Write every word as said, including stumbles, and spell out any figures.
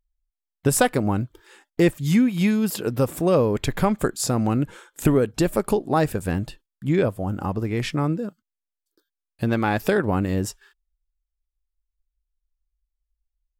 The second one, if you used the flow to comfort someone through a difficult life event, you have one obligation on them. And then my third one is,